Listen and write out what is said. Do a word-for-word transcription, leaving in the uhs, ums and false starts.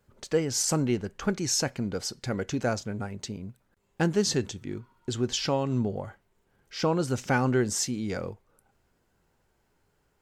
Today is Sunday, the twenty-second of September two thousand nineteen, and this interview is with Sean Moore. Sean is the founder and C E O